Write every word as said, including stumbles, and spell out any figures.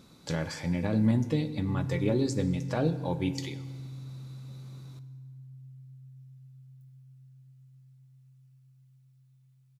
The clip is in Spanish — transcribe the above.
Traer generalmente en materiales de metal o vitrio.